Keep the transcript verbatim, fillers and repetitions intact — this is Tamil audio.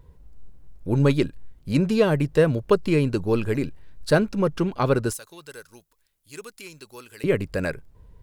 உண்மையில், இந்தியா அடித்த முப்பத்தி ஐந்து கோல்களில் சந்த் மற்றும் அவரது சகோதரர் ரூப் இருபத்தி ஐந்து கோல்களை அடித்தனர்.